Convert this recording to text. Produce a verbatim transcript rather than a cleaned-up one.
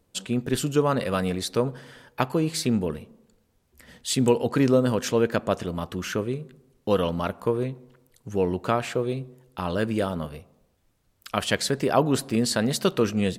prisudzované evanjelistom ako ich symboly. Symbol okrídleného človeka patril Matúšovi, orol Markovi, vol Lukášovi a lev Jánovi. Avšak svätý Augustín sa nestotožňuje s